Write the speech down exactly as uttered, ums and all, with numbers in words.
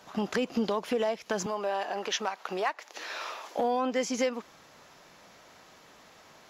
am dritten Tag vielleicht, dass man mal einen Geschmack merkt. Und es ist einfach